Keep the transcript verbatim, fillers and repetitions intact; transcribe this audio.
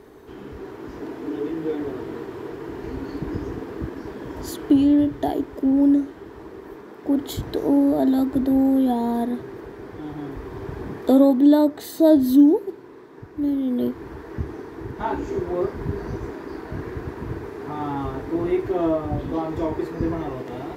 Speed tycoon कुछ तो अलग दो यार। रोब्लॉक्स जू नहीं नहीं नहीं हाँ वो हाँ तो एक तो आमच्या ऑफिसमध्ये पण आला होता